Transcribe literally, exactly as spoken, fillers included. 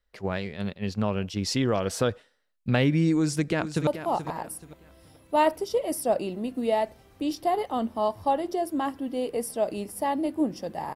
way and is not a G C rider. So maybe it was the gap to the gap to the gap. ورزش اسرائیل میگوید بیشتر آنها خارج از محدوده اسرائیل سرنگون شده.